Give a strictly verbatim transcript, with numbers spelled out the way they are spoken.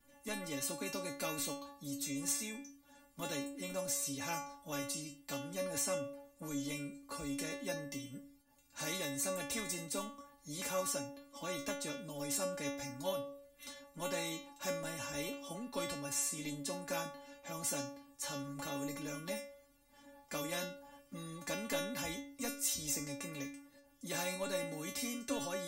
因耶穌基督嘅救贖而轉燒，我哋應當時刻懷住感恩嘅心回應佢嘅恩典。喺人生嘅挑戰中，倚靠神可以得着內心嘅平安。我哋係咪喺恐懼同埋試煉中間向神尋求力量呢？救恩唔僅僅係一次性嘅經歷，而係我哋每天都可以